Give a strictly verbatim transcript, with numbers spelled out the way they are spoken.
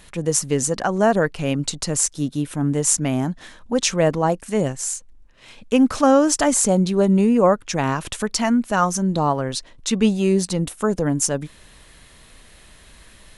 After this visit, a letter came to Tuskegee from this man, which read like this: "Enclosed I send you a New York draft for ten thousand dollars to be used in furtherance of